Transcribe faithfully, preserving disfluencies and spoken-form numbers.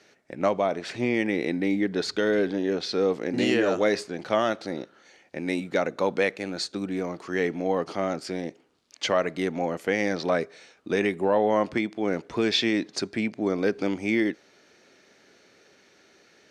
and nobody's hearing it, and then you're discouraging yourself, and then yeah. you're wasting content, and then you got to go back in the studio and create more content, try to get more fans. Like, let it grow on people and push it to people and let them hear it.